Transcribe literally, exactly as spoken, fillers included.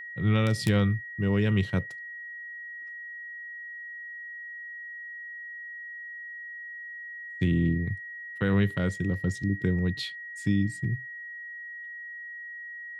la oración, me voy a mi jato. Sí, fue muy fácil, la facilité mucho. Sí, sí.